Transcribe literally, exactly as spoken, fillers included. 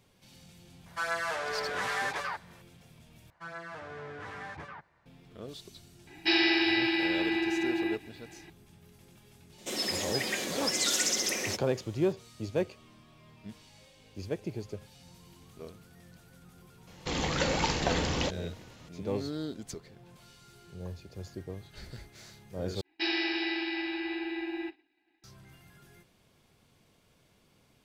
Is het ja, dat is goed. Ja, we hebben die kisten verwirrt mich jetzt. Oh. Das ist gerade explodiert. Die ist weg. Hm? Die ist weg, die Kiste. Lol. Äh, sieht aus. Ist okay. Ne, sieht hässlich aus. Nice.